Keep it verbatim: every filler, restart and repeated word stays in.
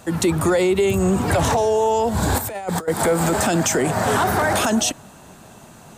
Degrading the whole fabric of the country. Punching